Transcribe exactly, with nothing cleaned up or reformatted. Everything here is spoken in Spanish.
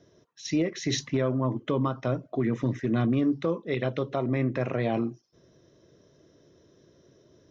Sí existía un autómata cuyo funcionamiento era totalmente real.